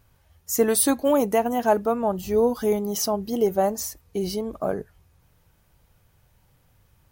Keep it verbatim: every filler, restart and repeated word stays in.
C'est le second et dernier album en duo réunissant Bill Evans et Jim Hall.